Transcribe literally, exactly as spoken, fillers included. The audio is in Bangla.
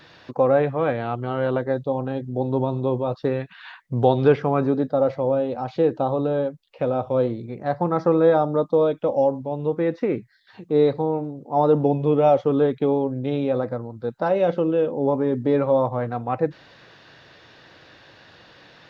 করাই হয়। আমার এলাকায় তো অনেক বন্ধু বান্ধব আছে, বন্ধের সময় যদি তারা সবাই আসে তাহলে খেলা হয়। এখন আসলে আমরা তো একটা অড বন্ধ পেয়েছি, এখন আমাদের বন্ধুরা আসলে কেউ নেই এলাকার মধ্যে, তাই আসলে ওভাবে বের হওয়া হয় না মাঠে।